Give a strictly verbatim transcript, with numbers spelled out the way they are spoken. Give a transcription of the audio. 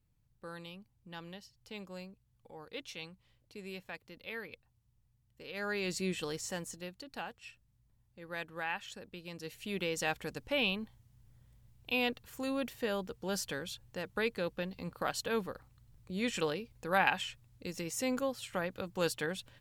burning, numbness, tingling, or itching to the affected area. The area is usually sensitive to touch, a red rash that begins a few days after the pain, and fluid-filled blisters that break open and crust over. Usually, the rash is a single stripe of blisters